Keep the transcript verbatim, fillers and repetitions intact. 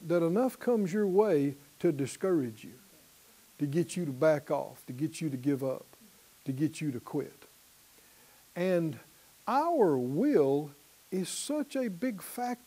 that enough comes your way to discourage you, to get you to back off, to get you to give up, to get you to quit. And our will is such a big factor